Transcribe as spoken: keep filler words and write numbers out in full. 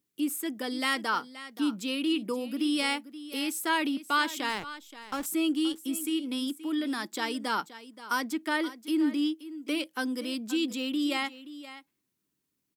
इस गल्लै दा कि जेह्ड़ी डोगरी ऐ एह् साढ़ी भाशा ऐ असेंगी इसी नेईं भुल्लना चाहिदा। अजकल हिंदी ते अंग्रेजी जेह्ड़ी ऐ